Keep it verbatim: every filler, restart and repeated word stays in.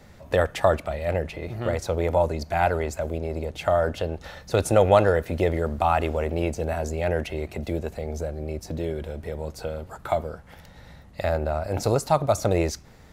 they're charged by energy, mm-hmm. right? So we have all these batteries that we need to get charged, and so it's no wonder if you give your body what it needs and it has the energy, it can do the things that it needs to do to be able to recover. And uh, and so let's talk about some of these